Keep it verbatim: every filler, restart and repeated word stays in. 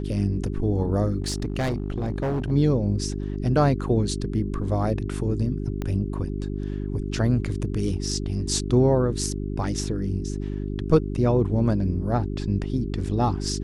'gan the poor rogues to gape like old mules, and I caused to be provided for them a banquet, with drink of the best, and store of spiceries, to put the old woman in rut and heat of lust,